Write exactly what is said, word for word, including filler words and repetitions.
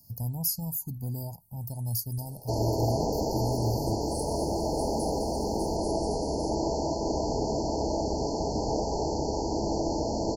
est un ancien footballeur international